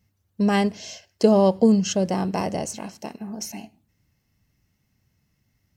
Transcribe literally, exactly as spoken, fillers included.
من داغون شدم بعد از رفتن حسین.